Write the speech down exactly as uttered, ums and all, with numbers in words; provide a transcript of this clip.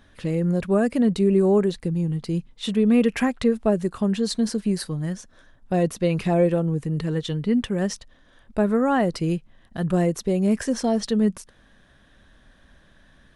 claim that work in a duly ordered community should be made attractive by the consciousness of usefulness, by its being carried on with intelligent interest, by variety, and by its being exercised amidst